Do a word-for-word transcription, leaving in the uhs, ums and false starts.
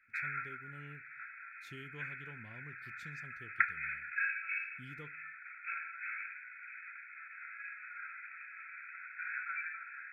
상대군을 제거하기로 마음을 굳힌 상태였기 때문에 이덕